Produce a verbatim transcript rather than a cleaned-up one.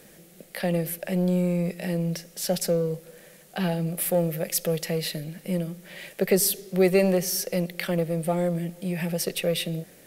kind of a new and subtle um, form of exploitation, you know, because within this in kind of environment, you have a situation